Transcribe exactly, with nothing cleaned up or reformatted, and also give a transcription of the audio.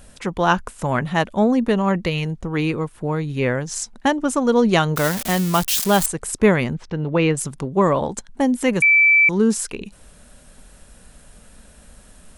Mister Blackthorne had only been ordained three or four years, and was a little younger and much less experienced in the ways of the world than Zbyszko Zaluski.